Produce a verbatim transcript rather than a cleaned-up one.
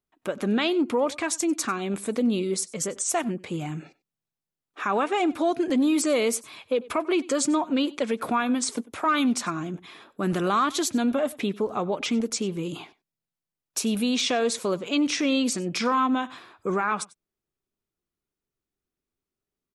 but the main broadcasting time for the news is at seven p m. However important the news is, it probably does not meet the requirements for prime time, when the largest number of people are watching the T V. T V shows full of intrigues and drama arouse